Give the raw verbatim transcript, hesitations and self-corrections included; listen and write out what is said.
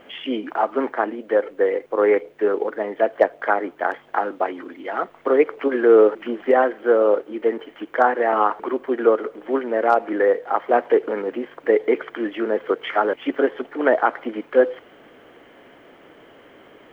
și având ca lider de proiect organizația Caritas Alba Iulia. Proiectul vizează identificarea grupurilor vulnerabile aflate în risc de excluziune socială și presupune activități